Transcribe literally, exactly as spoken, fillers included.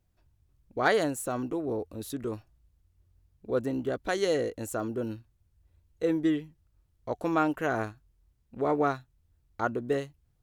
Wɔayɛ nsamdo wɔ nsu do. Wɔdze ndua pa yɛɛ nsamdo no. Embir, ɔkomankraa, wawa, adobɛ.